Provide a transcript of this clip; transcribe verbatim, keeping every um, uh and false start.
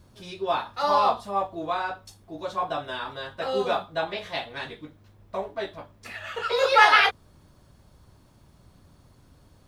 พีกว่ะชอบชอบกูว่ากูก็ชอบดำน้ำนะแต่กูแบบดำไม่แข็งอ่ะเดี๋ยวกูต้องไปแบบ